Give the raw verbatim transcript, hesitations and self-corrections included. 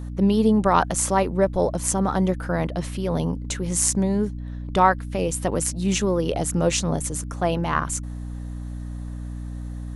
The meeting brought a slight ripple of some undercurrent of feeling to his smooth, dark face that was usually as motionless as a clay mask.